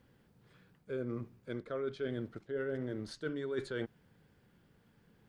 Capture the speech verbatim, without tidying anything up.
in encouraging and preparing and stimulating